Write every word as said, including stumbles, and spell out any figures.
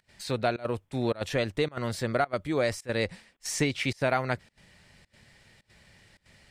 dalla rottura, cioè il tema non sembrava più essere se ci sarà una